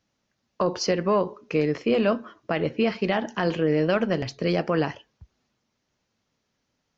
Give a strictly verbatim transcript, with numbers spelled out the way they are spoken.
Observó que el cielo parecía girar alrededor de la estrella polar.